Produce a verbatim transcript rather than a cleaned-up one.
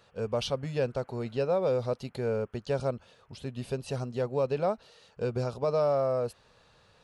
E, ba, Sabuia entako egia da, hatik e, Petiarran uste difentzia handiagoa dela, e, behar bada